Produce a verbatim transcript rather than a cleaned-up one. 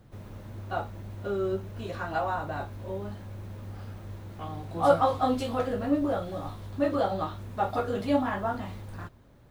แบบเออกี่ครั้งแล้วอ่ะแบบโอ้เอาเอาเอาจริงคนอื่นไม่ไม่เบื่อมึงเหรอไม่เบื่อมึงเหรอแบบคนอื่นที่ทำงานว่าไง